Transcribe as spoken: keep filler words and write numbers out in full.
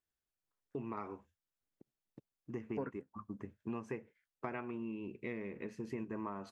Un mago, Por definitivamente. No sé, para mí eh, él se siente más